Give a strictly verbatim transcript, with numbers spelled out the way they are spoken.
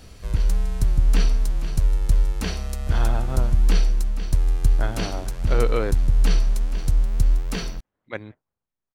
อ่าอ่าเออเออมัน